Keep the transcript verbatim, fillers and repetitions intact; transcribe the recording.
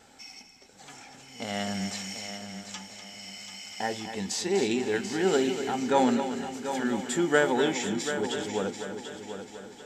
And as you can see, they're really, I'm going through two revolutions, which is what it,